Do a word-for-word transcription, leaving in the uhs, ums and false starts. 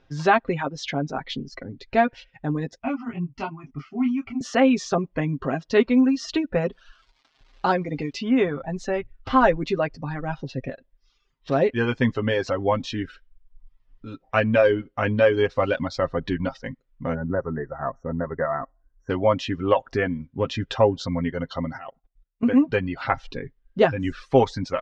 exactly how this transaction is going to go, and when it's over and done with, before you can say something breathtakingly stupid, I'm going to go to you and say, hi, would you like to buy a raffle ticket? Right? The other thing for me is I want you, I know, I know that if I let myself, I'd do nothing. I'd never leave the house. I'd never go out. So once you've locked in, once you've told someone you're going to come and help, mm-hmm. then, then you have to. Yeah. Then you're forced into that